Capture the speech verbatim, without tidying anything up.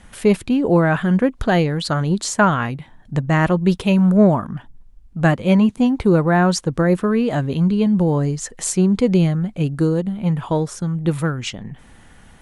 fifty or a hundred players on each side, the battle became warm, but anything to arouse the bravery of Indian boys seemed to them a good and wholesome diversion.